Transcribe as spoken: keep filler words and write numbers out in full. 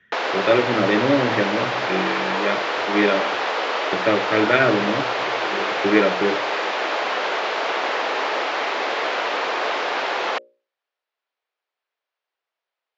como tal, es una denuncia, ¿no? Que ya hubiera estado saldado, ¿no? Que hubiera pues